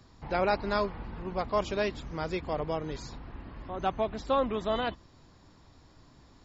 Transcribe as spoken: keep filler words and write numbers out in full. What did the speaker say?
دولت نو رو به کار شده، هیچ مزه کاروبار نیست. در پاکستان روزانه